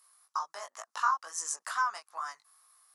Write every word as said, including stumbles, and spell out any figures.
I'll bet that Papa's is a comic one.